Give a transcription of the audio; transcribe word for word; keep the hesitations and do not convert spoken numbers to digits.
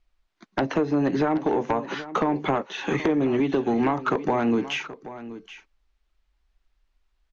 It is an example of a compact, human-readable markup language.